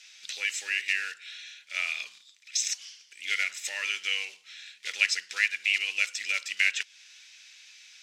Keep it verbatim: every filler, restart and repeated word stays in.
play for you here. Um, you go down farther, though, you got the likes like Brandon Nemo, lefty-lefty matchup.